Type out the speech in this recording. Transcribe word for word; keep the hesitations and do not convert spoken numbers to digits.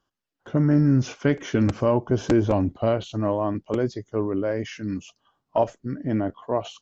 Cummins' fiction focuses on personal and political relations, often in a cross